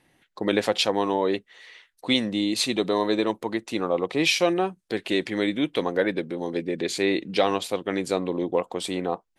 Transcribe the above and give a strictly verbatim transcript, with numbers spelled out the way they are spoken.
come le facciamo noi. Quindi sì, dobbiamo vedere un pochettino la location, perché prima di tutto magari dobbiamo vedere se già non sta organizzando lui qualcosina.